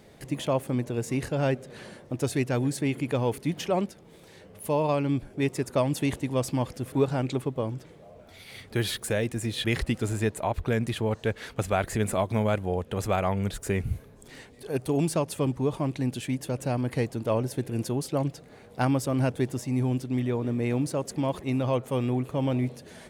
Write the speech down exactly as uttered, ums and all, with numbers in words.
schaffen mit einer Sicherheit und das wird auch Auswirkungen haben auf Deutschland. Vor allem wird es jetzt ganz wichtig, was macht der Buchhändlerverband. Du hast gesagt, es ist wichtig, dass es jetzt abgelehnt ist worden. Was wäre gewesen, wenn es angenommen wäre worden? Was wäre anders gewesen? Der Umsatz vom Buchhandel in der Schweiz wäre zusammengefallen und alles wieder ins Ausland. Amazon hat wieder seine hundert Millionen mehr Umsatz gemacht innerhalb von null Komma null.